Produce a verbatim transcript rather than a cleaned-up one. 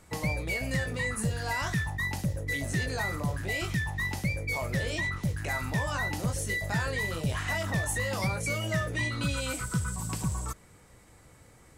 龙面的名字啦，鼻子啦龙鼻，跑嘞，感冒啊诺西巴里，还好些我做龙鼻哩。